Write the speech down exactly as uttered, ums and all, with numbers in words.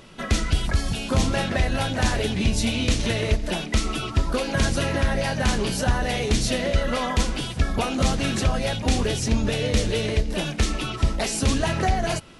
Com'è bello andare in bicicletta, col naso in aria da non sale in cielo, quando di gioia pure si imbelletta, è sulla terra.